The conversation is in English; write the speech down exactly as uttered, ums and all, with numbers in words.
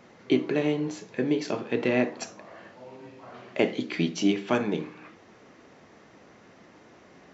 IT plans A mix of A debt and equity funding